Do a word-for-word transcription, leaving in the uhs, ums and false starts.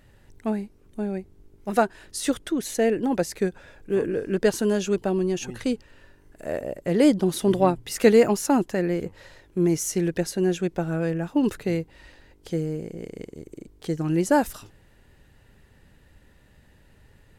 Oui, oui, oui. Enfin, surtout celle... Non, parce que le, le, le personnage joué par Monia Chokri, oui. euh, elle est dans son droit, mmh. puisqu'elle est enceinte. Elle est... Mais c'est le personnage joué par Ella Rumpf qui est, qui est, qui est dans les affres.